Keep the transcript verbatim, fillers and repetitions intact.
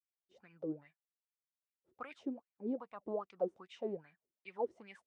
не думай. Впрочем, небо по поводу дал случайно и вовсе не